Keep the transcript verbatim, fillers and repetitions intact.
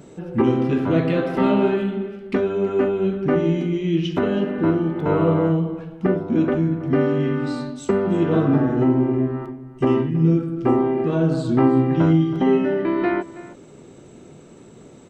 Le trèfle à quatre feuilles, que puis-je faire pour toi, pour que tu puisses sourire à nouveau? Il ne faut pas oublier